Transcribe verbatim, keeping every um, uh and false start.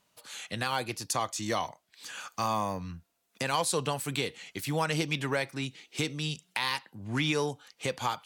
And now I get to talk to y'all. Um, and also don't forget, if you want to hit me directly, hit me at Real Hip Hop